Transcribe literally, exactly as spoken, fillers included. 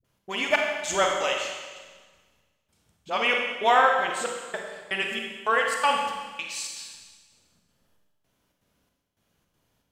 When you got this revelation, some of you work, and, some, and if you are in some place,